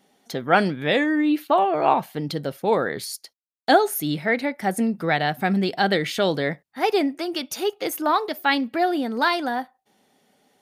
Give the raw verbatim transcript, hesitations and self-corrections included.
to run very far off into the forest. Elsie heard her cousin Greta from the other shoulder. I didn't think it'd take this long to find Brillie and Lila.